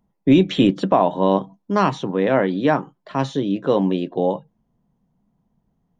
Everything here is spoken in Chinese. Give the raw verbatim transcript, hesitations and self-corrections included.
与匹兹堡和纳什维尔一样，它是一个美国